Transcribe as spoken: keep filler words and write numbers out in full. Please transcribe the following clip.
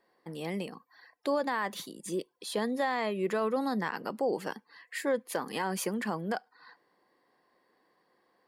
年龄、多大体积、悬在宇宙中的哪个部分、是怎样形成的。